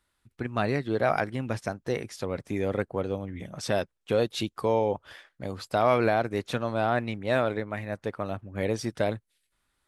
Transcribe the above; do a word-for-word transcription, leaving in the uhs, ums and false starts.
Primaria yo era alguien bastante extrovertido, recuerdo muy bien. O sea, yo de chico me gustaba hablar, de hecho no me daba ni miedo hablar, imagínate, con las mujeres y tal.